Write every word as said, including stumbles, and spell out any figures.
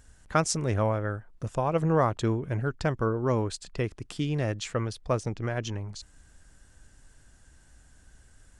Constantly, however, the thought of Naratu and her temper arose to take the keen edge from his pleasant imaginings.